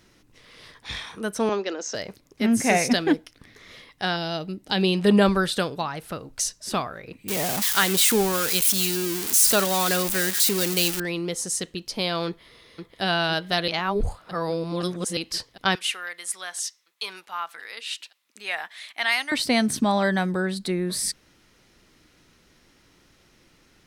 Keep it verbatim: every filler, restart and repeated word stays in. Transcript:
That's all I'm going to say. It's okay. Systemic. Um, I mean, the numbers don't lie, folks. Sorry. Yeah. I'm sure if you scuttle on over to a neighboring Mississippi town, uh, that is, I'm sure it is less impoverished. Yeah. And I understand smaller numbers do